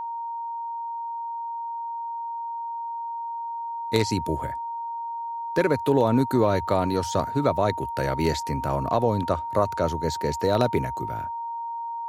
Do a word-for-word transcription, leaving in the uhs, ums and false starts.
Esipuhe. Tervetuloa nykyaikaan, jossa hyvä vaikuttajaviestintä on avointa, ratkaisukeskeistä ja läpinäkyvää.